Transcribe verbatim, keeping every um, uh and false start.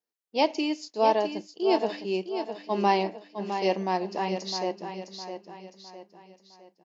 Eartiids duorret it in ivichheid om my in firma útein te setten.